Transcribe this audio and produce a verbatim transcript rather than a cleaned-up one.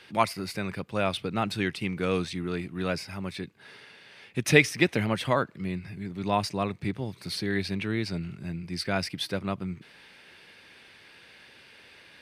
watch the Stanley Cup playoffs, but not until your team goes you really realize how much it it takes to get there, how much heart. I mean, we, we lost a lot of people to serious injuries, and, and these guys keep stepping up and